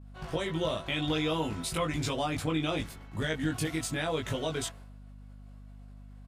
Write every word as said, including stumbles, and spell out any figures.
Puebla and León starting July twenty-ninth. Grab your tickets now at Columbus.